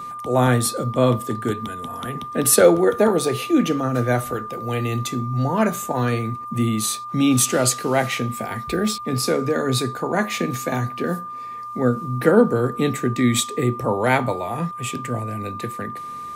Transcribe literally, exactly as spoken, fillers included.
lies above the Goodman line. And so we're, there was a huge amount of effort that went into modifying these mean stress correction factors. And so there is a correction factor where Gerber introduced a parabola. I should draw that in a different